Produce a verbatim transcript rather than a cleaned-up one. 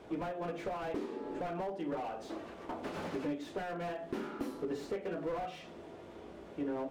you might want to try, try multi-rods. You can experiment with a stick and a brush, you know.